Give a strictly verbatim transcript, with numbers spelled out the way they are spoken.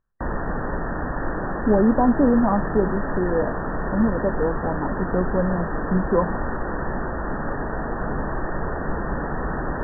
我一般最经常吃的就是，因为我在德国嘛，就德国那种啤酒。